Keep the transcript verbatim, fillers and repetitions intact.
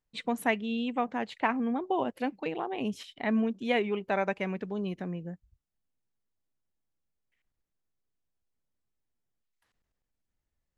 gente consegue ir e voltar de carro numa boa, tranquilamente. É muito. E aí, o litoral daqui é muito bonito, amiga.